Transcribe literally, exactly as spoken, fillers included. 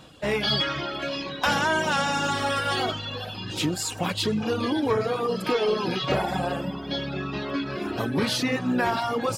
I'm just watching the world go by. I'm wishing I was